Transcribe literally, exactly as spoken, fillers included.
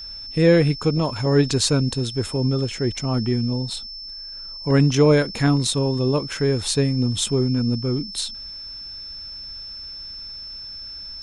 Here he could not hurry dissenters before military tribunals, or enjoy at council the luxury of seeing them swoon in the boots.